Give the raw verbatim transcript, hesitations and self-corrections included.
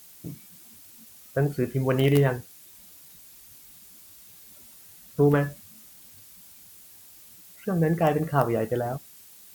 หนังสือพิมพ์วันนี้หรือยังรู้ไหมช่วงนั้นกลายเป็นข่าวใหญ่ไปแล้ว